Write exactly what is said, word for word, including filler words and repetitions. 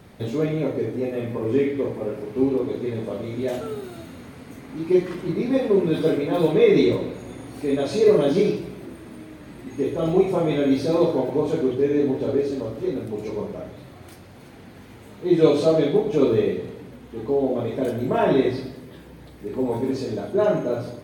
sueños, que tienen proyectos para el futuro, que tienen familia y que y viven en un determinado medio, que nacieron allí y que están muy familiarizados con cosas que ustedes muchas veces no tienen mucho contacto. Ellos saben mucho de, de cómo manejar animales, de cómo crecen las plantas,